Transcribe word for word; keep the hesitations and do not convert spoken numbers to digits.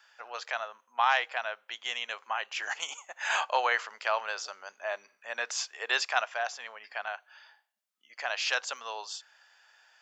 It was kind of my kind of beginning of my journey away from Calvinism, and, and, and it's it is kind of fascinating when you kind of you kind of shed some of those